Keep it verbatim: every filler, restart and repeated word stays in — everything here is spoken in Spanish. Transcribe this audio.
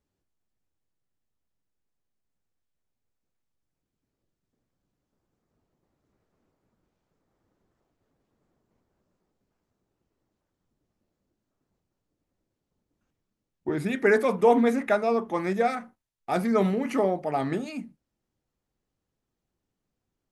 Pues sí, pero estos dos meses que han dado con ella han sido mucho para mí.